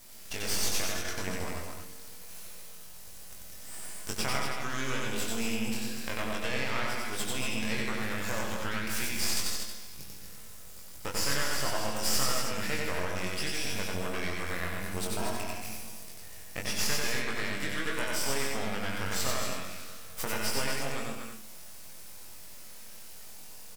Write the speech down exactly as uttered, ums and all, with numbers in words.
Genesis chapter twenty-one. The child grew and was weaned, and on the day Isaac was weaned, Abraham held a great feast. But Sarah saw that the son whom Hagar the Egyptian had born to Abraham was mocking. And she said to Abraham, "Get rid of that slave woman and her son, for that slave woman